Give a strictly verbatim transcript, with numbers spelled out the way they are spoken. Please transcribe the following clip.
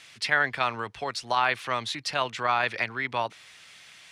Tarancon reports live from Sutel Drive and Rebald.